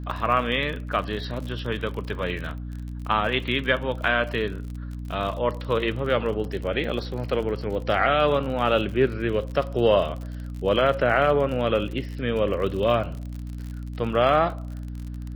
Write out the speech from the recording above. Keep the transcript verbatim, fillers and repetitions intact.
হারামের কাজে সাহায্য সহযোগিতা করতে পারি না। আর এটি ব্যাপক আয়াতের অর্থ এভাবে আমরা বলতে পারি, আল্লাহ সুবহানাহু ওয়া তাআলা বলেছেন ওয়া তাআওয়ানু আলাল বিররি ওয়াত তাকওয়া ওয়া লা তাআওয়ানু আলাল ইসমি ওয়াল উদওয়ান, তোমরা